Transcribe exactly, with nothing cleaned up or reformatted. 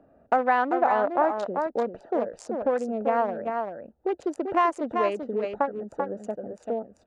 Around it are arches or pillars supporting a gallery, which is the passageway to the apartments of the second story.